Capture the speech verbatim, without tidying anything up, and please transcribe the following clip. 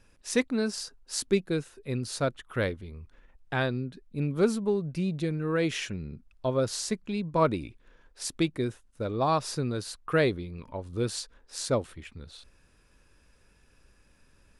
Sickness speaketh in such craving, and invisible degeneration of a sickly body speaketh the larcenous craving of this selfishness.